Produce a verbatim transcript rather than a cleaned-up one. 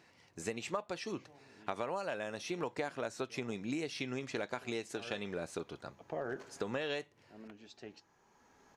זה נשמע פשוט, אבל וואלה, לאנשים לוקח לעשות שינויים. לי יש שינויים שלקח לי עשר שנים לעשות אותם. זאת אומרת,